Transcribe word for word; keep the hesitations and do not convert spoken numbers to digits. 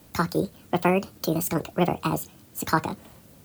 Taki referred to the Skunk River as Secaucus.